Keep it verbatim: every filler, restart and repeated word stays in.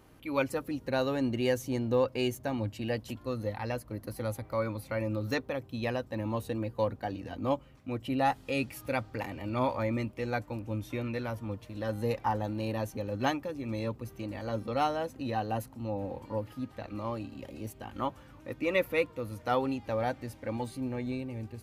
Que igual se ha filtrado vendría siendo esta mochila, chicos, de alas, que ahorita se las acabo de mostrar en dos D, pero aquí ya la tenemos en mejor calidad, ¿no? Mochila extra plana, ¿no? Obviamente es la conjunción de las mochilas de alas negras y alas blancas, y en medio pues tiene alas doradas y alas como rojitas, ¿no? Y ahí está, ¿no? Tiene efectos, está bonita, ¿verdad? Esperemos si no lleguen eventos